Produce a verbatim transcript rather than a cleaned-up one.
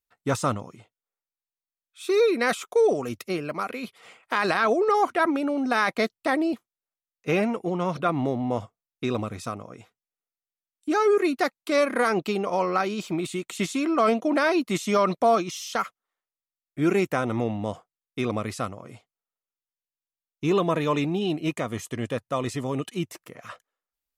ja sanoi. Siinäs kuulit, Ilmari. Älä unohda minun lääkettäni. En unohda, mummo, Ilmari sanoi. Ja yritä kerrankin olla ihmisiksi silloin, kun äitisi on poissa. Yritän, mummo, Ilmari sanoi. Ilmari oli niin ikävystynyt, että olisi voinut itkeä.